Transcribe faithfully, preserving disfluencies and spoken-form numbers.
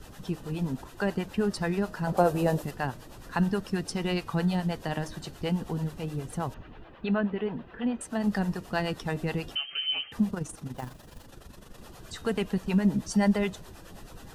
기구인 국가대표 전력강화위원회가 감독 교체를 건의함에 따라 소집된 오늘 회의에서 임원들은 클린스만 감독과의 결별을 통보했습니다. 축구대표팀은 지난달